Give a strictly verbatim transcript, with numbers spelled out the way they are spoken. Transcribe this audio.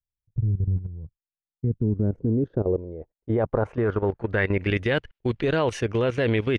стреля на него. Это ужасно мешало мне. Я прослеживал, куда они глядят, упирался глазами в эти